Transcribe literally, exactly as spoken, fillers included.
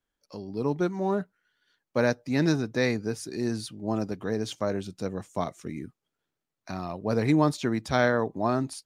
a little bit more. But at the end of the day, this is one of the greatest fighters that's ever fought for you. Uh, whether he wants to retire once,